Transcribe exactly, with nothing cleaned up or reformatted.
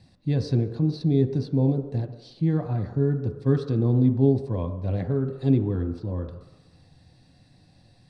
Yes, and it comes to me at this moment that here I heard the first and only bullfrog that I heard anywhere in Florida.